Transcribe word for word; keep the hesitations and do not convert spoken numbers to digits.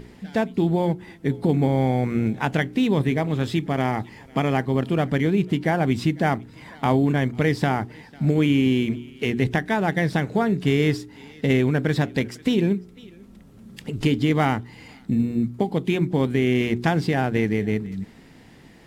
tuvo eh, como atractivos, digamos así, para, para la cobertura periodística, la visita a una empresa muy eh, destacada acá en San Juan, que es eh, una empresa textil que lleva mm, poco tiempo de estancia de, de, de